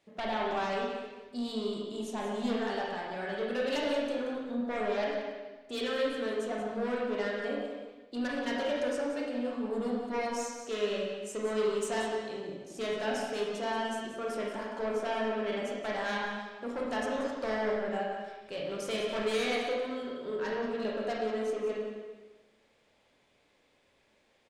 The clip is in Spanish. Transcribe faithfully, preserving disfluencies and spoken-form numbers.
Paraguay y, y salían a la calle, ¿verdad? Yo creo que las redes tienen un, un poder, tienen una influencia muy grande. Imagínate que todos esos pequeños grupos que se movilizan en ciertas fechas y por ciertas cosas de manera separada, nos juntásemos todos, ¿verdad? Que no sé, poner esto un, un, algo muy loco también, decir que